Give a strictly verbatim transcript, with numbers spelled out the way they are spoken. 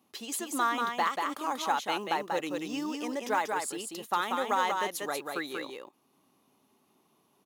Peace, Peace of mind, mind back, back in car, car shopping by putting, by putting you in the driver's seat to find a ride that's right for you.